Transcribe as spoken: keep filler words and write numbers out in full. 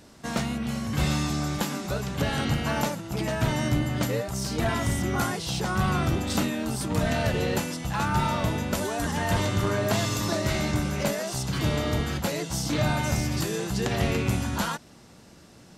But then again, it's just my charm to sweat it out when everything is cool. It's just today.